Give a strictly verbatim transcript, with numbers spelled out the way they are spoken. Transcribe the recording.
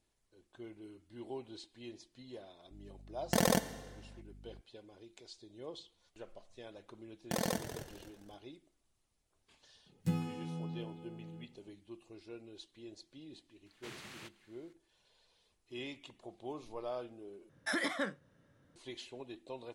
que le bureau de Spi and Spi a, a mis en place. Je suis le père Pierre-Marie Castegnos. J'appartiens à la communauté des Seigneurs de Jésus et de Marie, que j'ai fondée en deux mille huit avec d'autres jeunes Spi and Spi, spirituels, spiritueux, et qui propose voilà, une réflexion, des temps de